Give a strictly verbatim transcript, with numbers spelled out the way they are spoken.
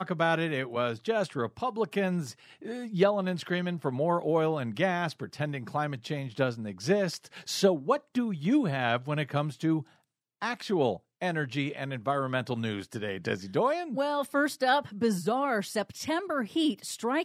about it. It was just Republicans yelling and screaming for more oil and gas, pretending climate change doesn't exist. So what do you have when it comes to actual energy and environmental news today, Desi Doyen? Well, first up, bizarre September heat striking